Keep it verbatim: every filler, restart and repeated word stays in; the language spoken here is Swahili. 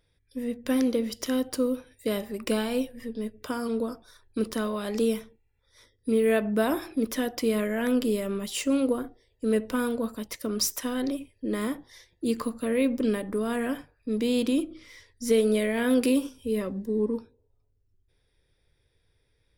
Vipande vitatu vya vigae vimepangwa mtawalia. Miraba mitatu ya rangi ya machungwa imepangwa katika mstari na iko karibu na duara mbili zenye rangi ya buluu.